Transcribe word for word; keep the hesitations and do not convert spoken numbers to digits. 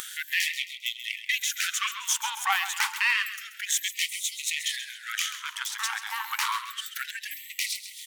Small fries to pan. I'm just excited for McDonald's.